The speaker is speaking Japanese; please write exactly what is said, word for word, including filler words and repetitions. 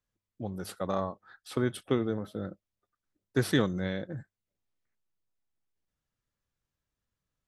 もんですから、それちょっと羨ましいね。ですよね。